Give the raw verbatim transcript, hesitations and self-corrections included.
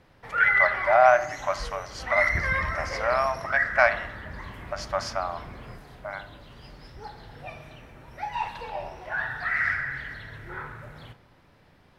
Espiritualidade, com as suas práticas de meditação, como é que está aí a situação? É. Muito bom.